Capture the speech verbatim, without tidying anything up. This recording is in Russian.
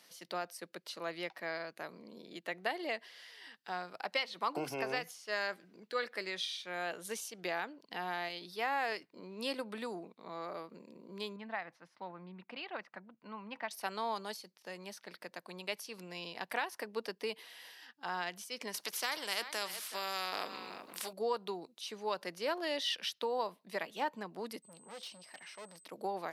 ситуацию под человека там, и так далее. Опять же, могу угу. сказать только лишь за себя. Я не люблю, мне не нравится слово мимикрировать, как будто, ну, мне кажется, оно носит несколько такой негативный окрас, как будто ты действительно специально это в, в угоду чего-то делаешь, что, вероятно, будет не очень хорошо для другого